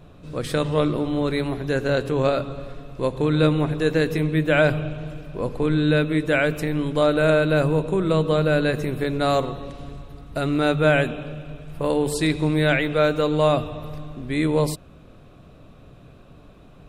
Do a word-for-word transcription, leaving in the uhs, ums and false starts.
وشر الأمور محدثاتها وكل محدثة بدعة وكل بدعة ضلالة وكل ضلالة في النار. أما بعد، فأوصيكم يا عباد الله بوصية